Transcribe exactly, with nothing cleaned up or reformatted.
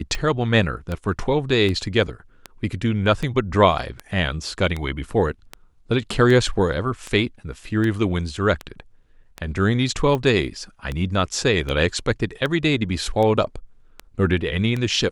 a terrible manner that for twelve days together we could do nothing but drive, and, scudding away before it, let it carry us wherever fate and the fury of the winds directed. And during these twelve days I need not say that I expected every day to be swallowed up, nor did any in the ship